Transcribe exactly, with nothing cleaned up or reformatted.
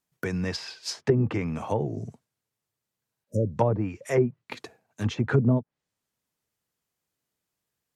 in this stinking hole. Her body ached, and she could not